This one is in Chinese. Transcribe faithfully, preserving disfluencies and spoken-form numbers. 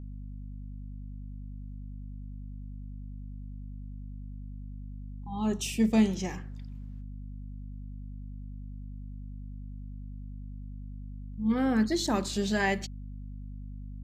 哦，区分一下。啊，这小吃是还挺